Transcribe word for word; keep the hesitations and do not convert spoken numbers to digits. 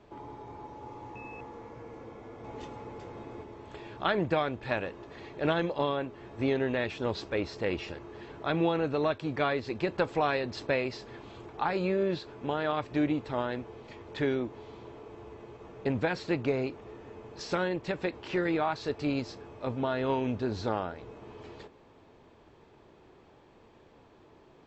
I'm Don Pettit, and I'm on the International Space Station. I'm one of the lucky guys that get to fly in space. I use my off-duty time to investigate scientific curiosities of my own design.